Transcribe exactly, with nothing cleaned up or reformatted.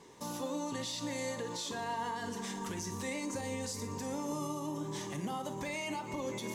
Foolish little child, crazy things I used to do, and all the pain I put you